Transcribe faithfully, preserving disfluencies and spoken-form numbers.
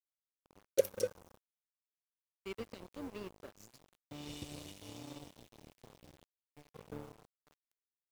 They return to me first.